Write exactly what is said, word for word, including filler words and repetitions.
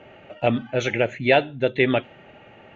amb esgrafiat de tema